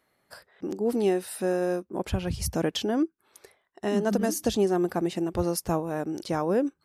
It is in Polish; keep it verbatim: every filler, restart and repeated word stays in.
głównie w obszarze historycznym. Natomiast mhm. też nie zamykamy się na pozostałe działy.